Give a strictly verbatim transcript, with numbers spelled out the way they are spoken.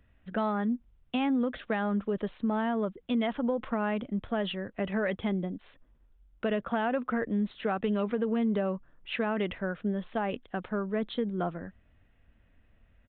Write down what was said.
is gone, Anne looked round with a smile of ineffable pride and pleasure at her attendants, but a cloud of curtains dropping over the window shrouded her from the sight of her wretched lover.